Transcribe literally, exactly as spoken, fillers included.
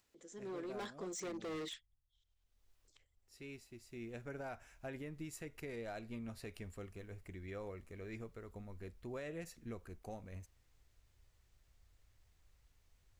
Entonces es me volví verdad, más ¿no? consciente de ello. Sí, sí, sí, es verdad. Alguien dice que, alguien no sé quién fue el que lo escribió o el que lo dijo, pero como que tú eres lo que comes.